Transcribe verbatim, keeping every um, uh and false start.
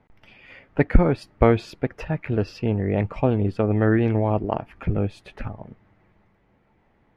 The coast boasts spectacular scenery and colonies of the marine wildlife close to town.